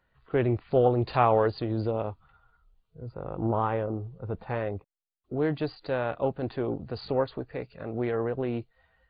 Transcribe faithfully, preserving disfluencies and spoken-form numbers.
creating falling towers, use a, use a lion as a tank. We're just uh, open to the source we pick, and we are really